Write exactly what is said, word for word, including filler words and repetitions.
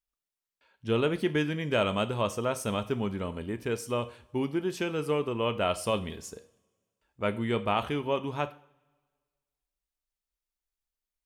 جالبه که بدونین درآمد حاصل از سمت مدیر عاملی تسلا به حدود چهل هزار دلار در سال میرسه و گویا برخی اوقات او حتی